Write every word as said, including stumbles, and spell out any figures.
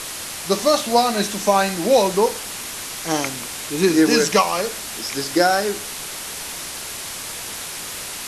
The first one is to find Waldo, and this is this guy. It's this guy.